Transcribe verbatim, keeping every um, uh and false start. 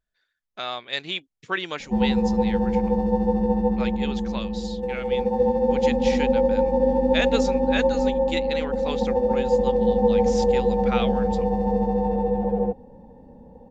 Um, and he pretty much wins in the original. Like, it was close, you know what I mean? Which it shouldn't have been. Ed doesn't Ed doesn't get anywhere close to Roy's level of like skill and power and so